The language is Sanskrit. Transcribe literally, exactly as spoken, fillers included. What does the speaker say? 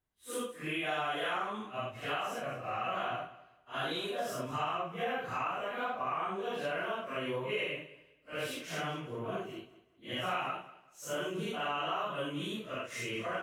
सुक्रीडायाम् अभ्यासकर्तारः अनेक संभाव्य घातक पाङ्गचरण प्रयोगे प्रशिक्षणं कुर्वन्ति, यथा सन्धितालाबन्दी प्रक्षेपण,